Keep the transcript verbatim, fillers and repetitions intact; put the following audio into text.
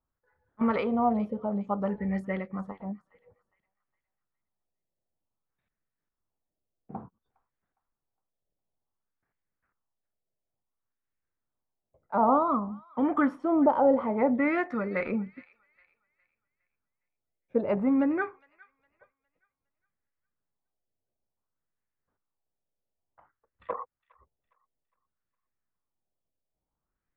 أمال إيه نوع الموسيقى المفضل بالنسبة لك مثلا؟ آه، أم كلثوم بقى والحاجات ديت ولا إيه؟ في القديم منه؟